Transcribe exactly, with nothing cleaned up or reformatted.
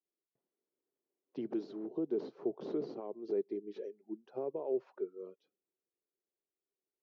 Die Besuche des Fuchses haben, seitdem ich einen Hund habe, aufgehört.